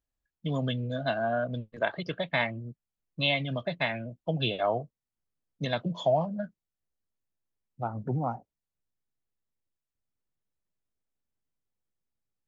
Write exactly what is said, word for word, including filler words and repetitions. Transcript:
nhưng mà mình hả mình giải thích cho khách hàng nghe nhưng mà khách hàng không hiểu nên là cũng khó nữa. Vâng, đúng rồi.